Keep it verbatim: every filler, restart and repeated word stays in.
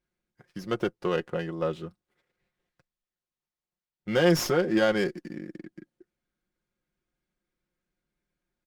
Hizmet etti o ekran yıllarca. Neyse yani